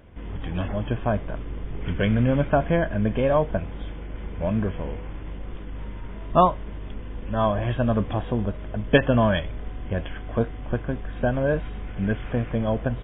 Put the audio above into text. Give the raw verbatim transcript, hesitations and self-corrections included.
You do not want to fight them. You bring the Numa stuff here, and the gate opens. Wonderful. Well, now here's another puzzle that's a bit annoying. You have to quick, quickly send this, and this thing opens.